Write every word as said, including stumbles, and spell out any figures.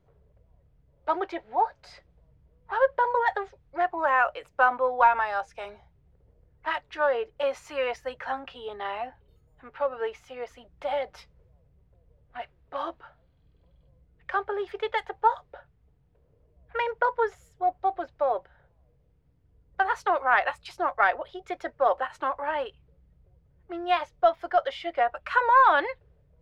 Bumble did what? Why would Bumble let the rebel out? It's Bumble, why am I asking? That droid is seriously clunky, you know. And probably seriously dead. Like Bob. I can't believe he did that to Bob. I mean, Bob was, well, Bob was Bob. But that's not right, that's just not right. What he did to Bob, that's not right. I mean, yes, Bob forgot the sugar, but come on!